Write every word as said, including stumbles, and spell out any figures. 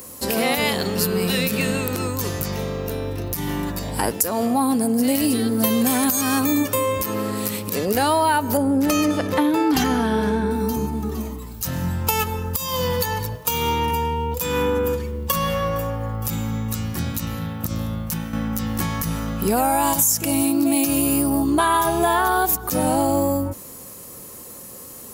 turns me to you. I don't wanna leave you now. You know I believe in how. You're asking me, will my love grow?